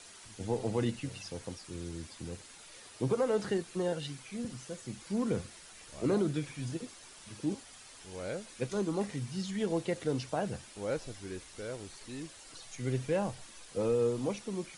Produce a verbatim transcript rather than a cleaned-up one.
On voit, on voit les cubes qui sont en train de se, de se mettre. Donc on a notre énergie cube, ça c'est cool. Voilà. On a nos deux fusées, du coup. Ouais. Maintenant il nous manque les dix-huit roquettes launchpad. Ouais, ça je vais les faire aussi. Si tu veux les faire, euh, moi je peux m'occuper